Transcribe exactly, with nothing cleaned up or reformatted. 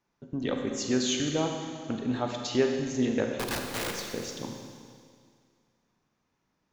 die Offiziersschüler und inhaftierten sie in der Pitterkreuz-Festung.